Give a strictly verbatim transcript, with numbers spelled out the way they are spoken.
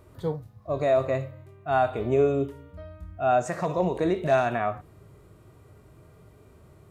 chung. Ok ok. À, kiểu như à, sẽ không có một cái leader nào